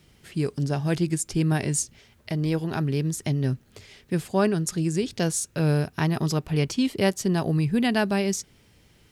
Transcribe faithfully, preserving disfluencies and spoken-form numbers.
Für unser heutiges Thema ist Ernährung am Lebensende. Wir freuen uns riesig, dass äh, eine unserer Palliativärztin, Naomi Höhner, dabei ist.